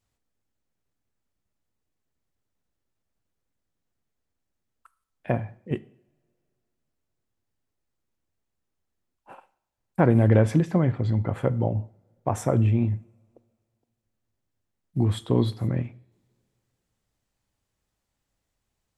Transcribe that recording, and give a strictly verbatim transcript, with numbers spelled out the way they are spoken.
É, e- cara, e na Grécia eles também faziam um café bom, passadinho, gostoso também.